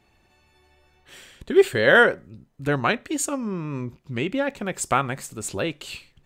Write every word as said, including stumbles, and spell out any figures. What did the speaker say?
To be fair, there might be some... Maybe I can expand next to this lake.